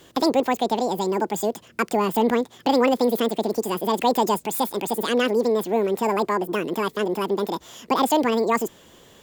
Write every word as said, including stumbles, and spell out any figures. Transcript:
I think brute force creativity is a noble pursuit up to a certain point, but I think one of the things that science of creativity teaches us is that it's great to just persist and persist. I'm not leaving this room until the light bulb is done, until I've found it, until I've invented it. But at a certain point, I think you also...